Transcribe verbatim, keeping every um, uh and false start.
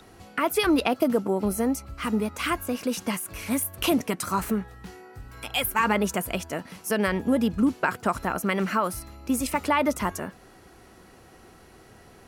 Als wir um die Ecke gebogen sind, haben wir tatsächlich das Christkind getroffen. Es war aber nicht das echte, sondern nur die Blutbach-Tochter aus meinem Haus, die sich verkleidet hatte.